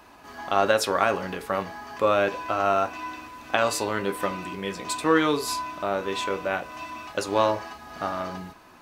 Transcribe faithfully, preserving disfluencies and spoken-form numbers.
Uh, that's where I learned it from. But uh, I also learned it from the Amazing Tutorials. Uh, they showed that as well. Um,